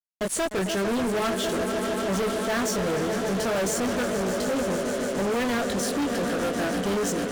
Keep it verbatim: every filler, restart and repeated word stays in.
At supper, Jolene watched her, as if fascinated, until I sent her from the table and went out to speak to her about gazing.